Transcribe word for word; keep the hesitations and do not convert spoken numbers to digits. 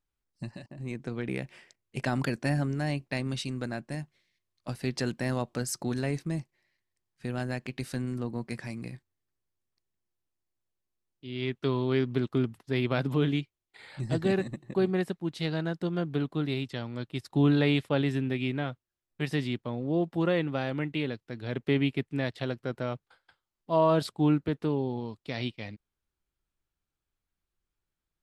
ये तो बढ़िया है। एक काम करते हैं हम ना, एक टाइम मशीन बनाते हैं और फिर चलते हैं वापस स्कूल लाइफ में। फिर वहाँ जाके टिफ़िन लोगों के खाएंगे। ये तो ये बिल्कुल सही बात बोली। अगर कोई मेरे से पूछेगा ना, तो मैं बिल्कुल यही चाहूँगा कि स्कूल लाइफ वाली ज़िंदगी ना फिर से जी पाऊँ। वो पूरा इन्वायरमेंट ही लगता, घर पे भी कितना अच्छा लगता था, और स्कूल पे तो क्या ही कहना।